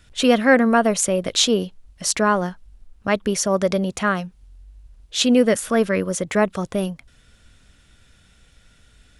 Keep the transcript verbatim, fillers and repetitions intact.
She had heard her mother say that she, Estrella, might be sold at any time. She knew that slavery was a dreadful thing.